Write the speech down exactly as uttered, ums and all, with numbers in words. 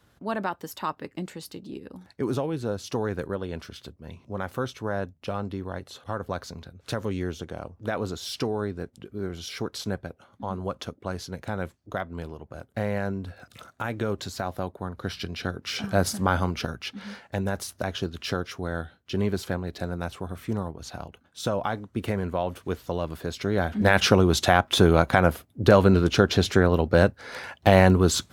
What about this topic interested you? It was always a story that really interested me. When I first read John D. Wright's Heart of Lexington several years ago, that was a story that there was a short snippet on what took place, and it kind of grabbed me a little bit. And I go to South Elkhorn Christian Church. That's my home church. Mm-hmm. And that's actually the church where Geneva's family attended, and that's where her funeral was held. So I became involved with the love of history. I mm-hmm. naturally was tapped to uh, kind of delve into the church history a little bit, and was